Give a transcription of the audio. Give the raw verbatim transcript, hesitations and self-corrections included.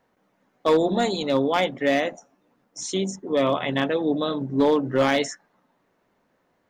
A woman in a white dress sits while another woman blow dries